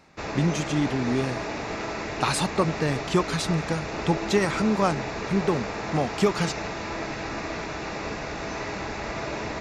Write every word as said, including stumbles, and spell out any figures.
민주주의를 위해 나섰던 때 기억하십니까? 독재 항관 행동 뭐 기억하십니까?